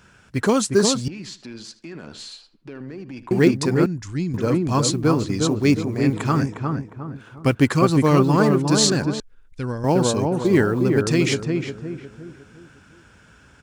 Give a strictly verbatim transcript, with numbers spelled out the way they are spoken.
Because this because yeast is in us, there may be great and undreamed of possibilities awaiting mankind. But because of our line of descent, there are also clear limitations.